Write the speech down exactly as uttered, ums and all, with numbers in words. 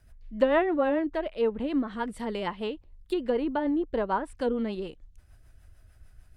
दळणवळण तर एवढे महाग झाले आहे की गरिबांनी प्रवास करू नये.